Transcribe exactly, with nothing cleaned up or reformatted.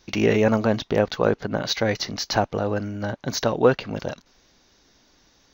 D E, and I'm going to be able to open that straight into Tableau and, uh, and start working with it.